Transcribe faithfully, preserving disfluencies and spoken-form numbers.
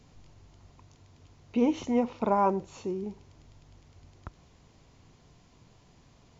песня франции